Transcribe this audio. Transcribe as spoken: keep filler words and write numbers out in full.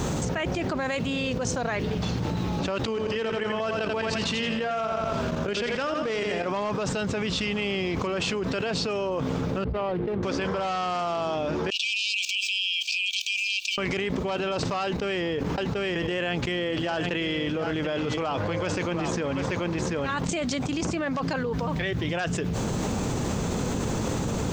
Aspetti e come vedi questo rally? Ciao a tutti, è la prima volta qua in Sicilia, lo shakedown bene, eravamo abbastanza vicini con l'asciutta, adesso non so, il tempo sembra il grip qua dell'asfalto e, e vedere anche gli altri il loro livello sull'acqua in queste condizioni, queste condizioni. Grazie, gentilissima, in bocca al lupo. Crepi, grazie.